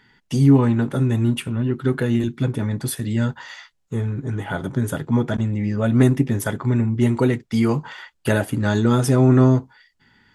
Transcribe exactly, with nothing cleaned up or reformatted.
activo y no tan de nicho, ¿no? Yo creo que ahí el planteamiento sería en, en dejar de pensar como tan individualmente y pensar como en un bien colectivo que a la final lo hace a uno